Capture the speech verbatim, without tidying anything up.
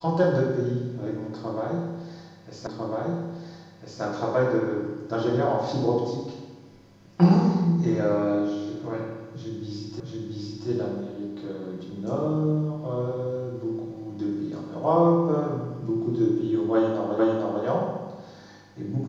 trentaine de pays avec mon travail. C'est un travail, c'est un travail d'ingénieur en fibre optique. Et euh, j'ai ouais, visité, visité l'Amérique du Nord, euh, beaucoup de pays en Europe, beaucoup de pays au Moyen-Orient et beaucoup